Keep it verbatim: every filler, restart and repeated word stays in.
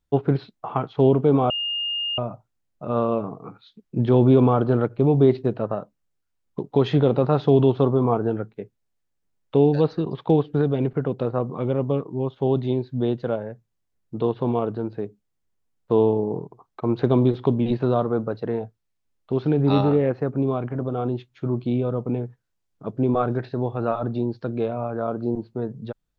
वो फिर सौ रुपये मार अ, जो भी वो मार्जिन रख के वो बेच देता था। को- कोशिश करता था सौ दो सौ रुपये मार्जिन रख के। तो बस उसको उसमें से बेनिफिट होता था। अब अगर अब वो सौ जीन्स बेच रहा है दो सौ मार्जिन से, तो कम से कम भी उसको बीस हजार रुपये बच रहे हैं। तो उसने धीरे धीरे हाँ ऐसे अपनी मार्केट बनानी शुरू की, और अपने अपनी मार्केट से वो हजार जीन्स तक गया। हजार जीन्स में